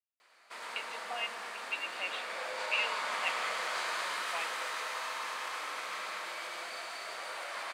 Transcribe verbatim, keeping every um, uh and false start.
It defines the communication field, text,